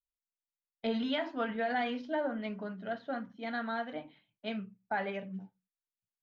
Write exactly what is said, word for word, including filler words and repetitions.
Elías volvió a la isla donde encontró a su anciana madre en Palermo.